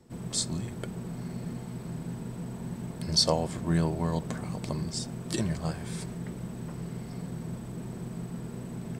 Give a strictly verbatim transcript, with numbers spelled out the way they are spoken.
sleep, and solve real-world problems in your life.